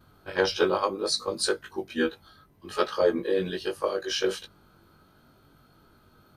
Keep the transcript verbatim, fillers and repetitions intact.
Hersteller haben das Konzept kopiert und vertreiben ähnliche Fahrgeschäfte.